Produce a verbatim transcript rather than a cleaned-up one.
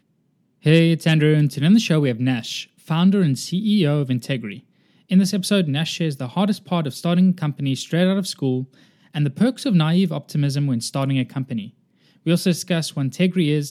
Hey, it's Andrew, and today on the show we have Nash, founder and C E O of Integri. In this episode, Nash shares the hardest part of starting a company straight out of school and the perks of naive optimism when starting a company. We also discuss what Integri is